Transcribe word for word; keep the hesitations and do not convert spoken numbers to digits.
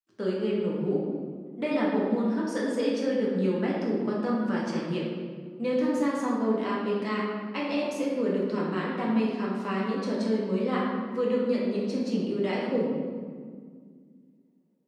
tới game nổ hũ. Đây là bộ môn hấp dẫn dễ chơi được nhiều bet thủ quan tâm và trải nghiệm. Nếu tham gia xong Gold a pê ca, anh em sẽ vừa được thỏa mãn đam mê khám phá những trò chơi mới lạ, vừa được nhận những chương trình ưu đãi khủng.